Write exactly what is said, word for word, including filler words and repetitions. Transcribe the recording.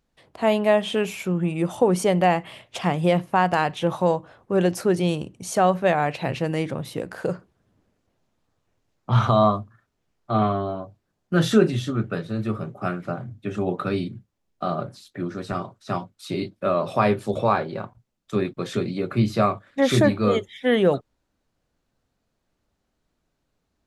它应该是属于后现代产业发达之后，为了促进消费而产生的一种学科。啊，嗯，那设计是不是本身就很宽泛？就是我可以呃，比如说像像写呃画一幅画一样做一个设计，也可以像这设计设计一个是有